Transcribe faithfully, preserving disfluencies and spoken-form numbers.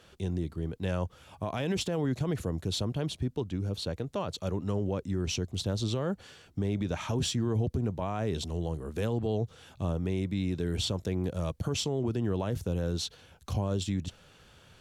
in the agreement. Now, uh, I understand where you're coming from, because sometimes people do have second thoughts. I don't know what your circumstances are. Maybe the house you were hoping to buy is no longer available. Uh, maybe there's something uh, personal within your life that has caused you to